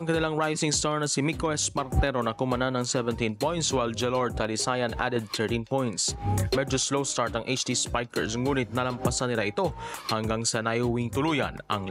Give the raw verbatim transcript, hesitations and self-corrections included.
Ang kanilang rising star na si Mico Espartero na kumana ng seventeen points while Jelord Talisayan added thirteen points. Medyo slow start ang H T Spikers ngunit nalampasan nila ito hanggang sa naiuwing tuluyan ang